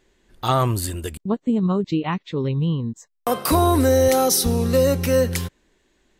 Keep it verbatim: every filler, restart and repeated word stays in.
आम जिंदगी. What the emoji actually means. आँखों में आंसू लेके